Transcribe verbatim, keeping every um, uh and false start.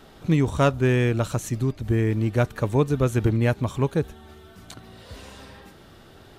מיוחד לחסידות בנהיגת כבוד זה בזה, במניעת מחלוקת?